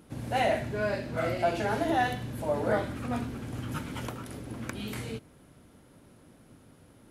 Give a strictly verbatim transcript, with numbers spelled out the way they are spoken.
There. Good. Great. Touch her on the head. Forward. Come on. Easy.